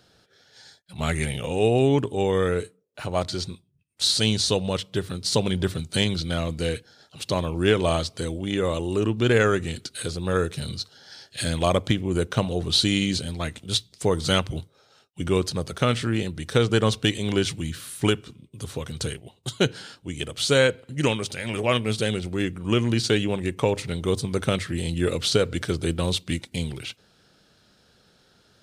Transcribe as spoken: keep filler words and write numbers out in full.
Am I getting old, or have I just seen so much different, so many different things now that I'm starting to realize that we are a little bit arrogant as Americans, and a lot of people that come overseas and, like, just for example, we go to another country and because they don't speak English, we flip the fucking table. We get upset. You don't understand English. Why don't you understand English? We literally say you want to get cultured and go to another country and you're upset because they don't speak English.